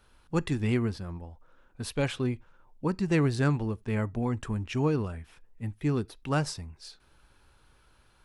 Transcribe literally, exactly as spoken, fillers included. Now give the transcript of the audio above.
What do they resemble? Especially, what do they resemble if they are born to enjoy life and feel its blessings?